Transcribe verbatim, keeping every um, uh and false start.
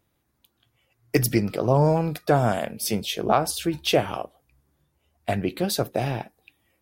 It's been a long time since she last reached out, and because of that,